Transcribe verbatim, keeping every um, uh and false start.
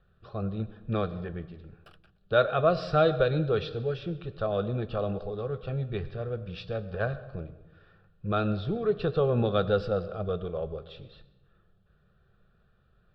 خواندیم نادیده بگیریم. در عوض سعی بر این داشته باشیم که تعالیم کلام خدا رو کمی بهتر و بیشتر درک کنیم. منظور کتاب مقدس از ابدالآباد چیست؟